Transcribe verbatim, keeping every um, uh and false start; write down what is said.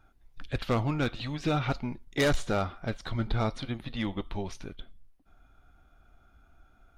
Etwa hundert User hatten "Erster" als Kommentar zu dem Video gepostet.